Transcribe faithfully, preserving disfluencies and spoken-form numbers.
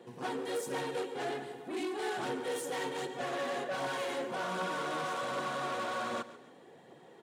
Understand it better, we will understand it better by and by.